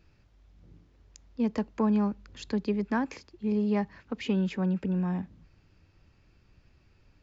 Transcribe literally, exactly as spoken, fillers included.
я так понял что девятнадцать или я вообще ничего не понимаю